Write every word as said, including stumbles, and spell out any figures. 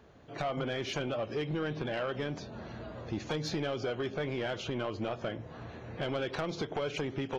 Combination of ignorant and arrogant. He thinks he knows everything. He actually knows nothing. And when it comes to questioning people